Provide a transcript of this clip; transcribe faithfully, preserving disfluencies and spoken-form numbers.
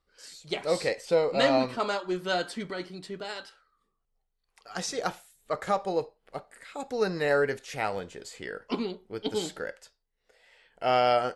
Yes. Okay, so... And then um, we come out with uh, Two Breaking Two Bad. I see a, a couple of a couple of narrative challenges here with the script. Uh,